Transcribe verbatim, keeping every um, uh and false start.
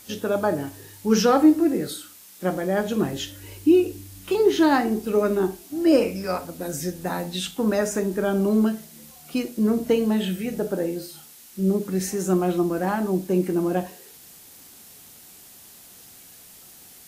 de trabalhar. O jovem, por isso, trabalhar demais. E quem já entrou na melhor das idades, começa a entrar numa que não tem mais vida para isso. Não precisa mais namorar, não tem que namorar.